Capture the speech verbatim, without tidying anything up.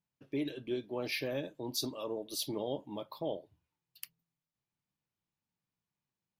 Chapelle de Guanchin und zum Arrondissement Mâcon.